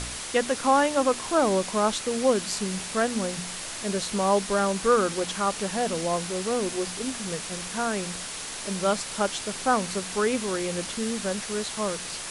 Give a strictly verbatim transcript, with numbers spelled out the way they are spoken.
Yet the cawing of a crow across the woods seemed friendly, and a small brown bird which hopped ahead along the road was intimate and kind, and thus touched the founts of bravery in the two venturous hearts.